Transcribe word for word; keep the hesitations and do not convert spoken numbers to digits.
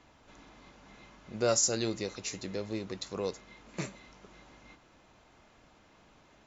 да салют я хочу тебя выебать в рот